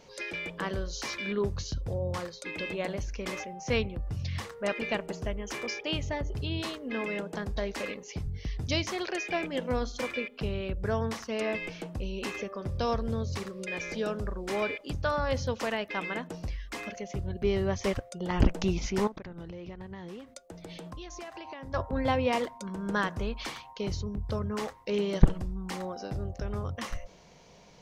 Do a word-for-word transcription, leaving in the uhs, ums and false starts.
a los looks o a los tutoriales que les enseño. Voy a aplicar pestañas postizas y no veo tanta diferencia. Yo hice el resto de mi rostro, apliqué bronzer, eh, hice contornos, iluminación, rubor y todo eso fuera de cámara, porque si no el video iba a ser larguísimo, pero no le digan a nadie. Y estoy aplicando un labial mate, que es un tono hermoso, es un tono